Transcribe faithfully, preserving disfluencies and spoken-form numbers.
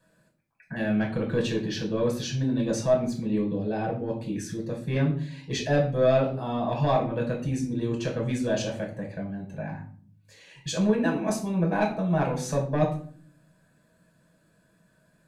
mekkora költségvetésre dolgozott, és minden igaz harminc millió dollárból készült a film, és ebből a, a harmadat, a tíz millió csak a vizuális effektekre ment rá. És amúgy nem azt mondom, hogy láttam már rosszabbat,